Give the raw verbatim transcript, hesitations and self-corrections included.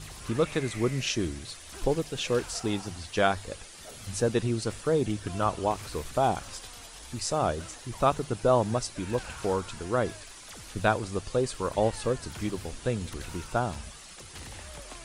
He looked at his wooden shoes, pulled at the short sleeves of his jacket, and said that he was afraid he could not walk so fast. Besides, he thought that the bell must be looked for to the right, for that was the place where all sorts of beautiful things were to be found.